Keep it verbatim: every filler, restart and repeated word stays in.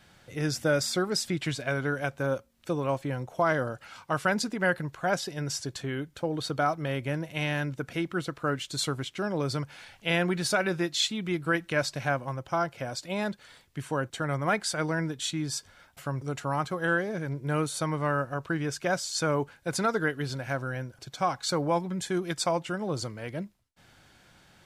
is the service features editor at the Philadelphia Inquirer. Our friends at the American Press Institute told us about Megan and the paper's approach to service journalism, and we decided that she'd be a great guest to have on the podcast. And before I turn on the mics, I learned that she's from the Toronto area and knows some of our, our previous guests, so that's another great reason to have her in to talk. So welcome to It's All Journalism, Megan.